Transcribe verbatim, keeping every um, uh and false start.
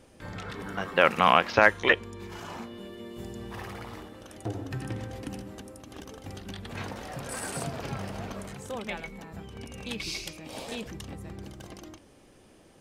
I don't know exactly. Szolgálatára. Építkezet, építkezet.